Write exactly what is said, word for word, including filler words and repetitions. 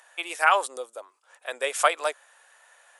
eighty thousand of them, and they fight like